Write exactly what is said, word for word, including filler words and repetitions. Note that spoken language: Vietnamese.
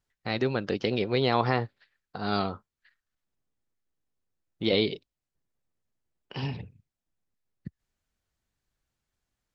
hai đứa mình tự trải nghiệm với nhau ha. Ờ, vậy